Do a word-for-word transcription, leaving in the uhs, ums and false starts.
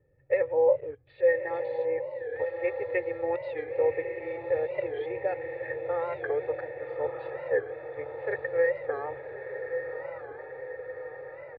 Evo, će naši posjetitelji moći dobiti tip žiga kao dokaz da su obišli sve tri crkve sa